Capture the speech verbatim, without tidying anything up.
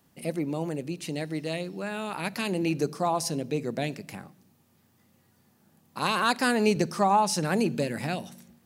every moment of each and every day, well, I kind of need the cross and a bigger bank account. I, I kind of need the cross and I need better health.